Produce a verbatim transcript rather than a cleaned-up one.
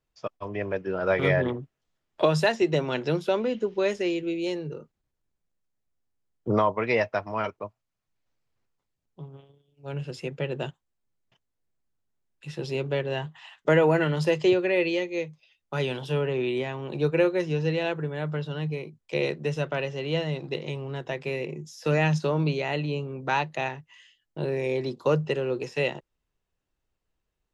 zombie en vez de un ataque uh-huh. aéreo. O sea, si te muerde un zombie, tú puedes seguir viviendo. No, porque ya estás muerto. Bueno, eso sí es verdad. Eso sí es verdad. Pero bueno, no sé, es que yo creería que... Ay, yo no sobreviviría. Un... Yo creo que yo sería la primera persona que, que desaparecería de, de, en un ataque, sea zombie, alien, vaca, eh, helicóptero, lo que sea.